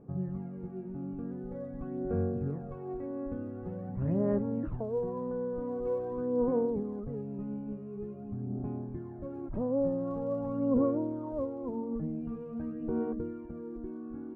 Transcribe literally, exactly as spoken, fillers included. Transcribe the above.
and holy, holy.